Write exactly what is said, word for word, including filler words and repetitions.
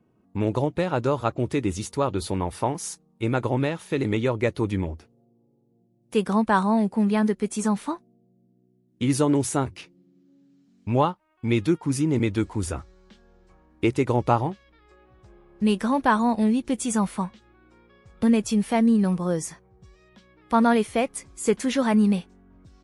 Mon grand-père adore raconter des histoires de son enfance, et ma grand-mère fait les meilleurs gâteaux du monde. Tes grands-parents ont combien de petits-enfants? Ils en ont cinq. Moi, mes deux cousines et mes deux cousins. Et tes grands-parents? Mes grands-parents ont huit petits-enfants. On est une famille nombreuse. Pendant les fêtes, c'est toujours animé.